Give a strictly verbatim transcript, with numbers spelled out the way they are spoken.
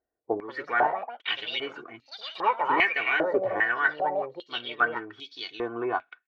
ผมรู้สึกว่าอาจจะไม่ได้สวยทีนี้แต่ว่าสุดท้ายแล้วอ่ะมันมีวันหนึ่งที่เกียรติเรื่องเลือก